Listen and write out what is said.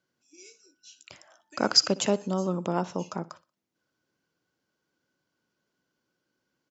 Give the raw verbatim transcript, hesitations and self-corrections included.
как скачать новых брафл как